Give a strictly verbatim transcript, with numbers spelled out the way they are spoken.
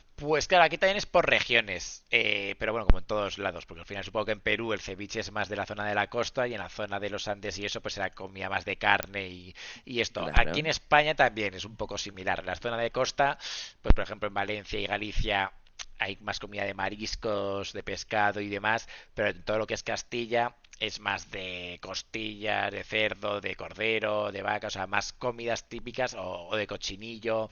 Pues claro, aquí también es por regiones, eh, pero bueno, como en todos lados, porque al final supongo que en Perú el ceviche es más de la zona de la costa y en la zona de los Andes y eso pues será comida más de carne y, y esto. Aquí en Claro. España también es un poco similar. La zona de costa, pues por ejemplo en Valencia y Galicia hay más comida de mariscos, de pescado y demás, pero en todo lo que es Castilla es más de costillas, de cerdo, de cordero, de vaca, o sea, más comidas típicas o, o de cochinillo